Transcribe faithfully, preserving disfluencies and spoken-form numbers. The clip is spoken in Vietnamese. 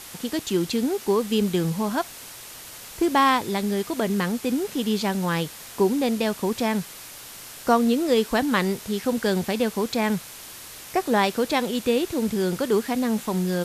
khi có triệu chứng của viêm đường hô hấp. Thứ ba là người có bệnh mãn tính khi đi ra ngoài cũng nên đeo khẩu trang. Còn những người khỏe mạnh thì không cần phải đeo khẩu trang. Các loại khẩu trang y tế thông thường có đủ khả năng phòng ngừa